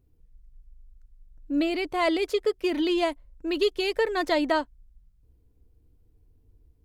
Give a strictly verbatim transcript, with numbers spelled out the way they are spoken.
मेरे थैले च इक किरली ऐ। मिगी केह् करना चाहिदा?